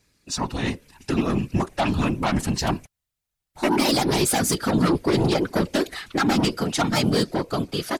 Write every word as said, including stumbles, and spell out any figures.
sau thuế, tương ứng mức tăng hơn ba mươi phần trăm. Hôm nay là ngày giao dịch không hưởng quyền nhận cổ tức năm hai nghìn không trăm hai mươi của công ty phát